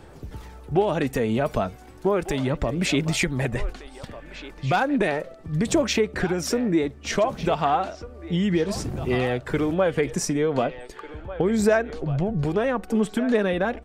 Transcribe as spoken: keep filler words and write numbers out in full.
Bu haritayı yapan, bu haritayı yapan bir şey düşünmedi. Ben de birçok şey kırılsın diye çok daha iyi bir e, kırılma efekti silahı var. O yüzden bu, buna yaptığımız tüm deneyler